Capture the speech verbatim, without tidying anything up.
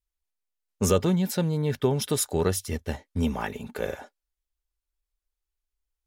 Зато нет сомнений в том, что скорость эта не маленькая.